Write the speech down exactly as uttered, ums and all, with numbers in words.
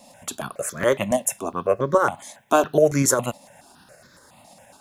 about the flag, and that's blah blah blah blah blah. But all these other